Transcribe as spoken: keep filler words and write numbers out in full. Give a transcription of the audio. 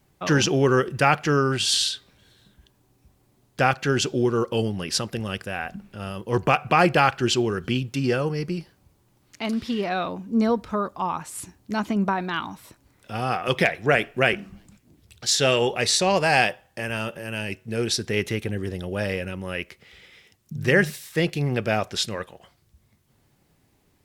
Doctor's oh. order, doctor's, doctor's order only, something like that. Um, or by, by doctor's order, B D O maybe? N P O, nil per os, nothing by mouth. Ah, okay, right, right. So I saw that and I, and I noticed that they had taken everything away, and I'm like, they're thinking about the snorkel.